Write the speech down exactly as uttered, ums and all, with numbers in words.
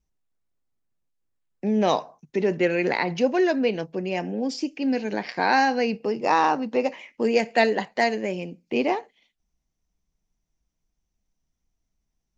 No, pero de rela yo por lo menos ponía música y me relajaba y pegaba y pegaba. Podía estar las tardes enteras